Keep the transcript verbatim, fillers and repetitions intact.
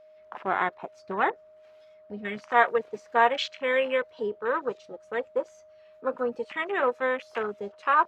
for our pet store. We're going to start with the Scottish Terrier paper, which looks like this. We're going to turn it over so the top